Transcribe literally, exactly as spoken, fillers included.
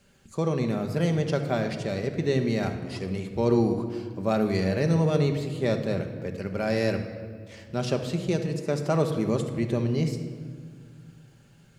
Korony nás zrejme čaká ešte aj epidémia duševných porúch, varuje renomovaný psychiater Peter Brajer. Naša psychiatrická starostlivosť pritom nes...